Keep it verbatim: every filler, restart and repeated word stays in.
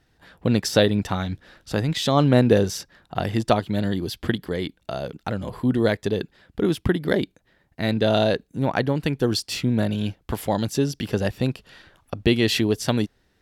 What an exciting time. So I think Shawn Mendes, uh, his documentary was pretty great. Uh, I don't know who directed it, but it was pretty great. And, uh, you know, I don't think there was too many performances because I think a big issue with some of these,